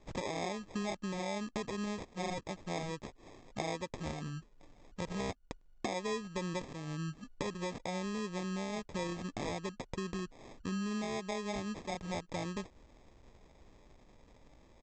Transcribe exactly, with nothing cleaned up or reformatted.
The ultimate man it in his head of head, as a pen. It had always been the same. It was only when the occasion added to the innumerable ones that had been before.